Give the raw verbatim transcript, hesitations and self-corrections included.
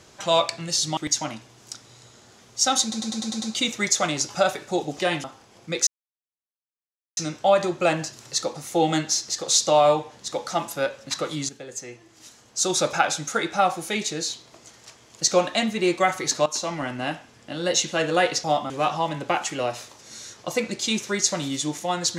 Clark, and this is my three twenty. Samsung Q three twenty is a perfect portable gamer, mixing an ideal blend. It's got performance, it's got style, it's got comfort, it's got usability. It's also packed with some pretty powerful features. It's got an NVIDIA graphics card somewhere in there, and it lets you play the latest part mode without harming the battery life. I think the Q three twenty user will find this